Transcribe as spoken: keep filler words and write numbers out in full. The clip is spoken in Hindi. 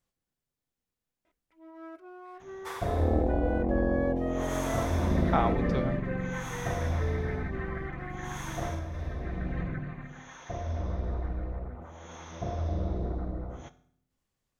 हाँ, वो तो है।